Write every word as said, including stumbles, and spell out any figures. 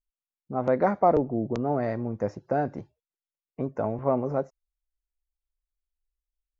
Navegar para o Google não é muito excitante? Então vamos adicionar.